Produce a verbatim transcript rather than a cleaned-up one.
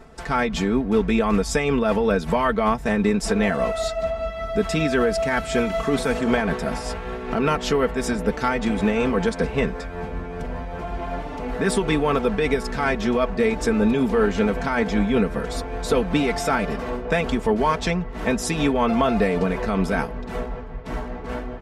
Kaiju will be on the same level as Vargoth and Incineros. The teaser is captioned Crusa Humanitas. I'm not sure if this is the Kaiju's name or just a hint. This will be one of the biggest Kaiju updates in the new version of Kaiju Universe, so be excited. Thank you for watching, and see you on Monday when it comes out.